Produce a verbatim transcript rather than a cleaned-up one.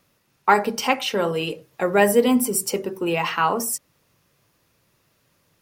Architecturally, a residence is typically a house,